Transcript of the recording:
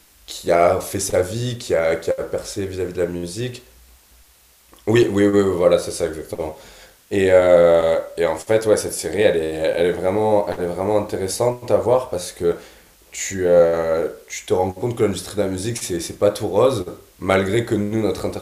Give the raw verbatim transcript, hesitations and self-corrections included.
qui a fait sa vie, qui a, qui a percé vis-à-vis de la musique. Oui, oui, oui, oui, voilà, c'est ça exactement. Et, euh, et en fait, ouais, cette série, elle est, elle est vraiment, elle est vraiment intéressante à voir parce que tu, euh, tu te rends compte que l'industrie de la musique, c'est, c'est pas tout rose, malgré que nous, notre